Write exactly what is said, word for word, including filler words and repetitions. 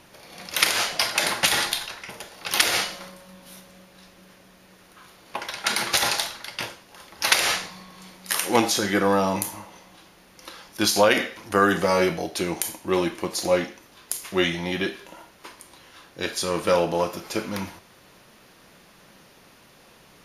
once I get around. This light, very valuable too. Really puts light where you need it. It's available at the Tippmann